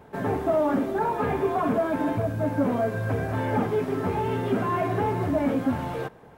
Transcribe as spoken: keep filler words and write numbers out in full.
Pessoas são mais importantes do que as pessoas. Só que se tem e vai perceber.